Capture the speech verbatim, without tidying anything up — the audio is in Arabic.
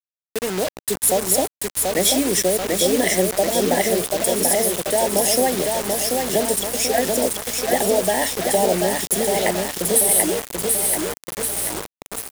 نقطة صلصة ماشي وشوية بشاميل عشان طبعا بعد ما تحطيها بعد ما تحطيها على النار شوية عشان تتحط شوية. لا هو بقى حطيها على النار كتير لحد تبص